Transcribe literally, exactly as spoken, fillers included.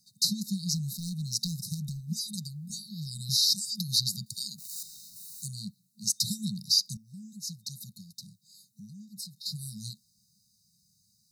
two thousand five and his death had the weight of the world on his shoulders as the Pope. And he is telling us in moments of difficulty, moments of trial,